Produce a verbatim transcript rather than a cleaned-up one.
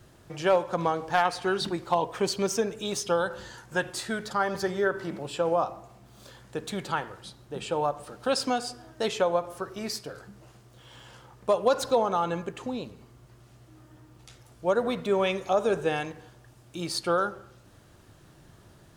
Joke among pastors, we call Christmas and Easter the two times a year people show up. The two-timers. They show up for Christmas, they show up for Easter. But what's going on in between? What are we doing other than Easter